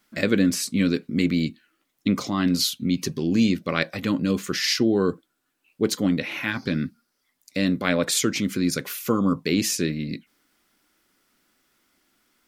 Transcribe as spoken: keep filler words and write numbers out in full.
evidence, you know, that maybe inclines me to believe, but I, I don't know for sure what's going to happen. And by like searching for these like firmer bases,